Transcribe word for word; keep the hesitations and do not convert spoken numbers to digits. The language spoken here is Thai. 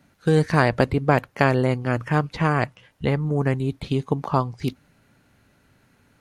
เครือข่ายปฏิบัติการแรงงานข้ามชาติ และมูลนิธิคุ้มครองสิทธิ